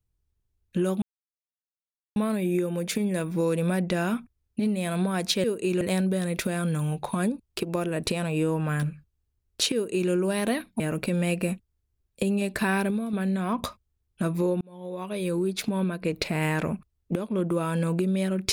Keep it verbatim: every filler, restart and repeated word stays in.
Lok man oyomo cwiny labori mada ni nino mo acel ci oilo en bene twero nongo kony ki bot latin oyo man. Ci oilo lwete ero ki mege. Inge kare mo manok labor omoko woko i owic mo ma kitero dok ludwa onongo gimito